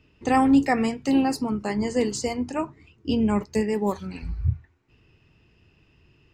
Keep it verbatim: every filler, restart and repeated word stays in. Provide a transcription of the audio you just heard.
Se encuentra únicamente en las montañas del centro y norte de Borneo.